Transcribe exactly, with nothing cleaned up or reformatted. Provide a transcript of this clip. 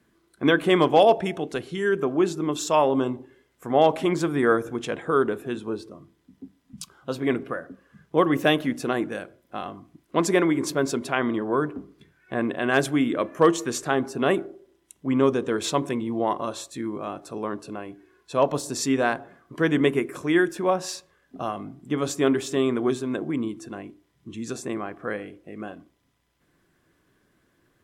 And there came of all people to hear the wisdom of Solomon from all kings of the earth, which had heard of his wisdom. Let's begin with prayer. Lord, we thank you tonight that um, once again we can spend some time in your word. And, and as we approach this time tonight, we know that there is something you want us to uh, to learn tonight. So help us to see that. We pray to make it clear to us. Um, give us the understanding and the wisdom that we need tonight. In Jesus' name I pray. Amen.